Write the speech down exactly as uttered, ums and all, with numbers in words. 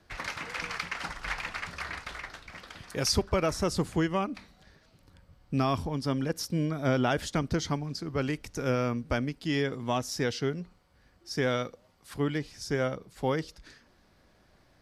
Ja, super, dass das so früh waren. Nach unserem letzten äh, Live-Stammtisch haben wir uns überlegt, äh, bei Micky war es sehr schön, sehr fröhlich, sehr feucht.